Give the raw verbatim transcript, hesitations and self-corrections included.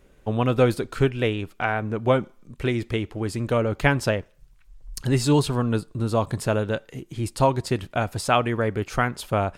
And one of those that could leave and that won't please people is N'Golo Kante. And this is also from Nazar Kinsella that he's targeted uh, for Saudi Arabia transfer